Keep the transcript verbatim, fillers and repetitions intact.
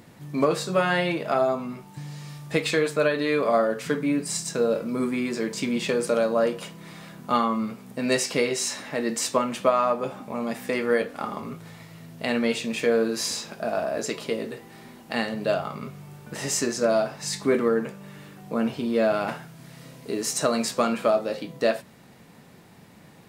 Most of my um, pictures that I do are tributes to movies or T V shows that I like. Um, in this case, I did SpongeBob, one of my favorite um, animation shows uh, as a kid, and um, this is uh, Squidward when he uh, is telling SpongeBob that he def